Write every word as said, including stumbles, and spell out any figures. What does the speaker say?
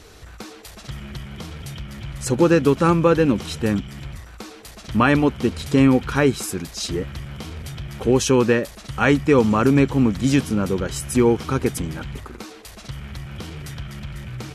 そこで土壇場での起点、前もって危険を回避する知恵、交渉で相手を丸め込む技術などが必要不可欠になってくる。